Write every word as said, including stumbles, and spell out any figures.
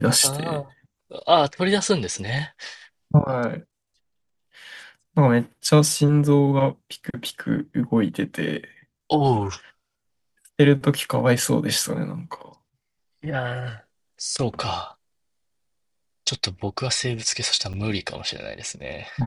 出して、ああ、ああ、取り出すんですね。はい。なんかめっちゃ心臓がピクピク動いてて、おう。捨てるときかわいそうでしたね、なんか。いやー、そうか。ちょっと僕は生物系そしたら無理かもしれないですね。